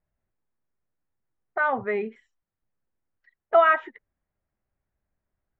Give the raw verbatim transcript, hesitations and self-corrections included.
Talvez. Eu acho que